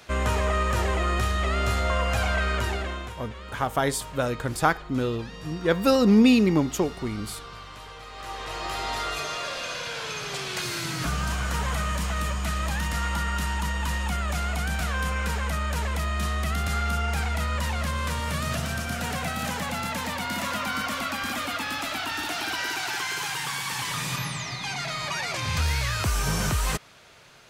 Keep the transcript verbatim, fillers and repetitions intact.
Og har faktisk været i kontakt med, jeg ved, minimum to queens.